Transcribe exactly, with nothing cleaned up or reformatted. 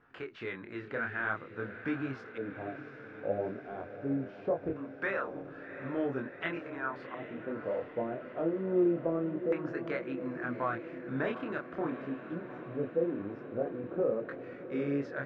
kitchen is going to have the biggest impact on our food shopping bill, more than anything else I can think of, by only buying things that get eaten and by making a point to eat the things that you cook is a